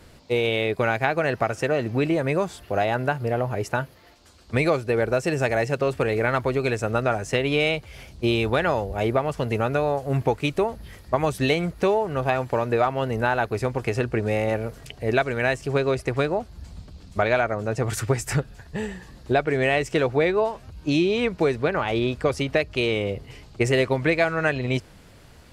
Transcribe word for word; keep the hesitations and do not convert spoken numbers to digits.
Eh, con acá, con el parcero del Willy, amigos. Por ahí anda, míralo, ahí está. Amigos, de verdad se les agradece a todos por el gran apoyo que le están dando a la serie. Y bueno, ahí vamos continuando un poquito. Vamos lento, no sabemos por dónde vamos ni nada la cuestión, porque es el primer, es la primera vez que juego este juego. Valga la redundancia, por supuesto. La primera vez que lo juego. Y pues bueno, hay cositas que, que se le complican a uno al inicio.